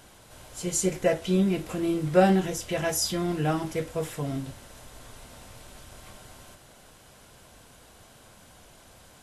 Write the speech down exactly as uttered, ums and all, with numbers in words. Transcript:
Cessez le tapping et prenez une bonne respiration lente et profonde.